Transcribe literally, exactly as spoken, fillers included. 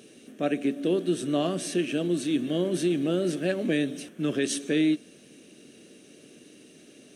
para que todos nós sejamos irmãos e irmãs realmente, no respeito,